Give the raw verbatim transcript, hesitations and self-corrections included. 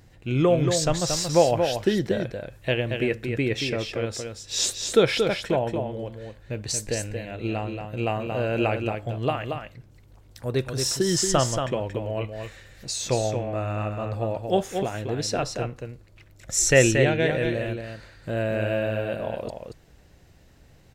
Långsamma svarstider är en B två B-köpares största klagomål med beställningar lagda online. Och det är precis samma klagomål som man har offline. Det vill säga att en säljare eller